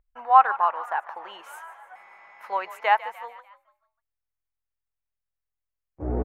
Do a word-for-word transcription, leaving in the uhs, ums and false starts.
Water bottles at police. Floyd's death is the...